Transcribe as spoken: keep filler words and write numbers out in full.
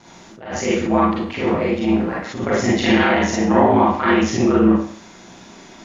Let's say if you want to cure aging like super centenarians and normal fine single